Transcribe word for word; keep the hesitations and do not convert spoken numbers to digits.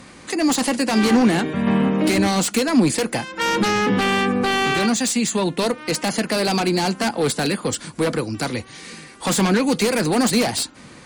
Queremos hacerte también una que nos queda muy cerca. Yo no sé si su autor está cerca de la Marina Alta o está lejos. Voy a preguntarle. José Manuel Gutiérrez, buenos días.